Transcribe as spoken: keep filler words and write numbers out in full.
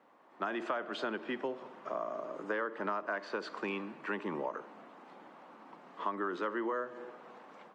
ninety-five percent of people uh, there cannot access clean drinking water. Hunger is everywhere.